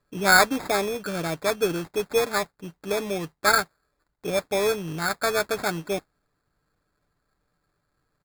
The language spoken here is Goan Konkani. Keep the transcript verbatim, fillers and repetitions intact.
ह्या दिसांनी घराच्या दुरुस्तीचेर हात कितले मोडटा तें पळोवन नाका जाता सामकें.